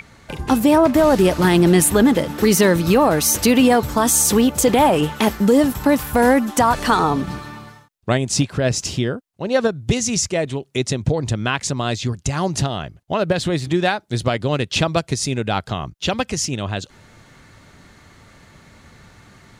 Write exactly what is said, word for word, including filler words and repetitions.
Availability at Langham is limited. Reserve your Studio Plus suite today at live preferred dot com. Ryan Seacrest here. When you have a busy schedule, it's important to maximize your downtime. One of the best ways to do that is by going to Chumba Casino dot com. Chumba Casino has